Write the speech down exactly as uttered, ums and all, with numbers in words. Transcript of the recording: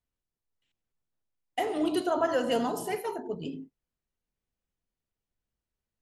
É muito trabalhoso. Eu não sei fazer pudim.